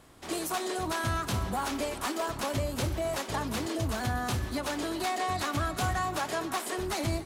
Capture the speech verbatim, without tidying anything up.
நீ சொல்லுமா பாம்பே அல்வா போலே என் பேரத்தான் சொல்லுமா எவனு ஏறலாமா கோடம் வகம் பசந்து